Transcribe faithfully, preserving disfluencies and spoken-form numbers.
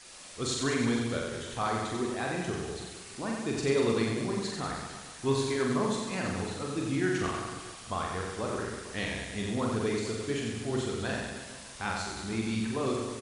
A string with feathers tied to it at intervals, like the tail of a boy's kite, will scare most animals of the deer tribe by their fluttering, and in want of a sufficient force of men, asses may be clothed